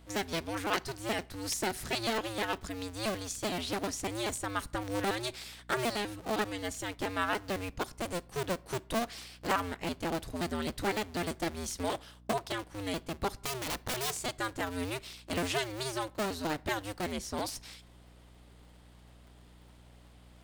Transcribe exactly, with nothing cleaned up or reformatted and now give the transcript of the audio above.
Xavier, bonjour à toutes et à tous. Frayeur hier après-midi au lycée Girosani à Saint-Martin-Boulogne. Un élève aurait menacé un camarade de lui porter des coups de couteau. L'arme a été retrouvée dans les toilettes de l'établissement. Aucun coup n'a été porté, mais la police est intervenue et le jeune mis en cause aurait perdu connaissance.